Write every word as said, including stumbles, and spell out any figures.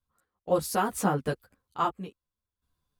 اور سات سال تک آپ نے